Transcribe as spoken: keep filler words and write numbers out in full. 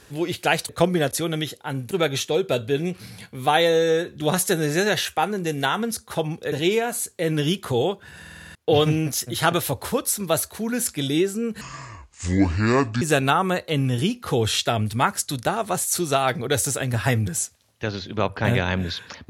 wo ich gleich die Kombination nämlich an drüber gestolpert bin, weil du hast ja eine sehr, sehr spannende Namenskom- Andreas Enrico und ich habe vor kurzem was Cooles gelesen, woher dieser Name Enrico stammt. Magst du da was zu sagen oder ist das ein Geheimnis? Das ist überhaupt kein äh. Geheimnis.